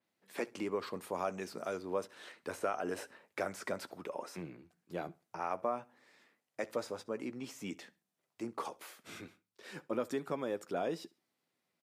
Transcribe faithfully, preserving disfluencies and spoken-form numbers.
Fettleber schon vorhanden ist und all sowas. Das sah alles ganz, ganz gut aus. Mhm. Ja. Aber etwas, was man eben nicht sieht, den Kopf. Und auf den kommen wir jetzt gleich.